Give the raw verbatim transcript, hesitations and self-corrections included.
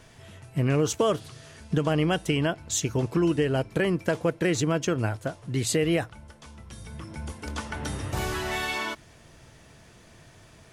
E nello sport, domani mattina si conclude la trentaquattresima giornata di Serie A.